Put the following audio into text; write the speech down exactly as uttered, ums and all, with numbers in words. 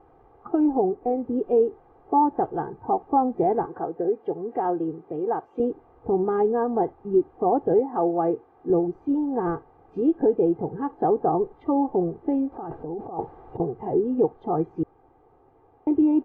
驅控 N B A 波特蘭拓荒者籃球隊總教練比納斯同邁阿密熱火隊後衛盧斯亞指佢哋同黑手黨操控非法賭博同體育賽事。N B A